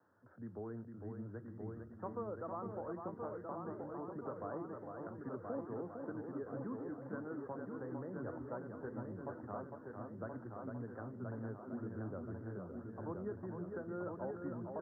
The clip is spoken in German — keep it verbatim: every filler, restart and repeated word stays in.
für die Boeing sieben sechs Boeing. Ich hoffe, da waren für euch ein paar spannende Infos mit dabei. Ganz viele Fotos findet ihr im YouTube-Channel von Playmania. Da gibt es einen Podcast. Da gibt es eine ganze Menge coole Bilder. Abonniert diesen Channel auf diesen